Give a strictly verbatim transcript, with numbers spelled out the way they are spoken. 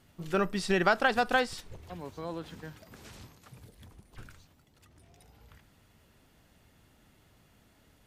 Tô dando um piso nele. Vai atrás, vai atrás. Vamos, eu tô na loot aqui.